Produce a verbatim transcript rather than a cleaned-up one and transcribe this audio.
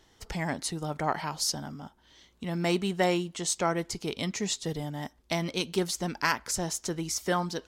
parents who loved art house cinema. You know, maybe they just started to get interested in it, and it gives them access to these films that